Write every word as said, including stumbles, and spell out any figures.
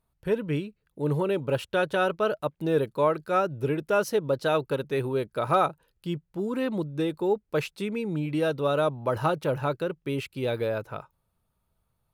फिर भी, उन्होंने भ्रष्टाचार पर अपने रिकॉर्ड का दृढ़ता से बचाव करते हुए कहा कि पूरे मुद्दे को पश्चिमी मीडिया द्वारा बढ़ा चढ़ाकर पेश किया गया था।